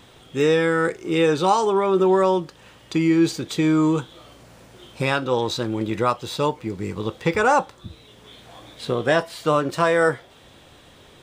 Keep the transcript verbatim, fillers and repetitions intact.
There is all the room in the world to use the two handles, and when you drop the soap you'll be able to pick it up. So that's the entire